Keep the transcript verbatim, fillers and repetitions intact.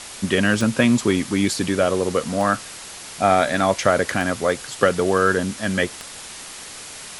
dinners and things, we, we used to do that a little bit more. Uh, and I'll try to kind of like spread the word and, and make